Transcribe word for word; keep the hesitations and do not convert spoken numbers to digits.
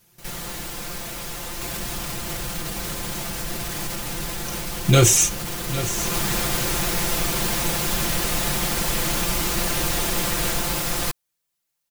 Neuf. Neuf.